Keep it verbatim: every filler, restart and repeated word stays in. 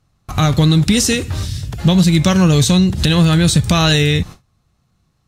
a cuando empiece, vamos a equiparnos lo que son. Tenemos amigos espada de